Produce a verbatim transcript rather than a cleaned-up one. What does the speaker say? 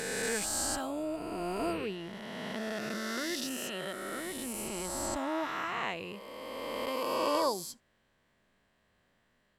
so high.